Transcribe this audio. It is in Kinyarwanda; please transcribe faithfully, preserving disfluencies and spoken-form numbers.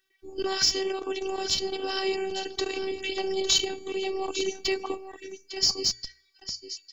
Nasero buri mukinnyi bahaye Ronaldo imipira myinshi yakuyemo ibitego (assist)